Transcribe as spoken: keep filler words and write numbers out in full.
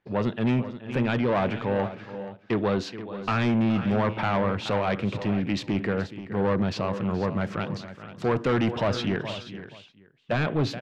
It wasn't anything ideological. It was, I need more power so I can continue to be speaker, reward myself and reward my friends for thirty plus years. That was